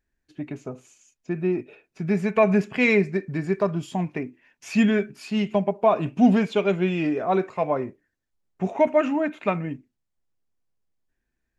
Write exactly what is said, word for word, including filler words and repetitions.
Expliquer ça. C'est des, c'est des états d'esprit et des, des états de santé. Si, le, si ton papa, il pouvait se réveiller et aller travailler, pourquoi pas jouer toute la nuit?